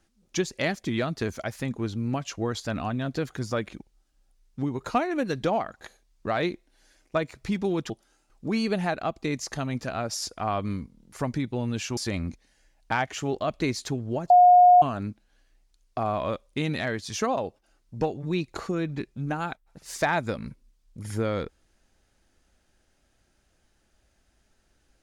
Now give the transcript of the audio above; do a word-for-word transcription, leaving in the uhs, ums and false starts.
just after Yontif, I think was much worse than on Yontif because like we were kind of in the dark, right? Like people would, we even had updates coming to us um, from people in the shul saying actual updates to what's on uh, in Eretz Yisrael, but we could not fathom the